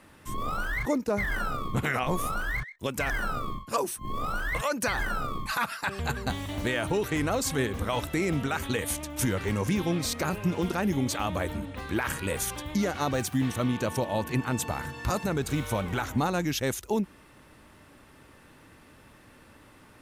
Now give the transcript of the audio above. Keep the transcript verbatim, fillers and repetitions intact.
Runter, rauf, runter, rauf, runter. Wer hoch hinaus will, braucht den Blachlift. Für Renovierungs-, Garten- und Reinigungsarbeiten. Blachlift. Ihr Arbeitsbühnenvermieter vor Ort in Ansbach. Partnerbetrieb von Blachmalergeschäft und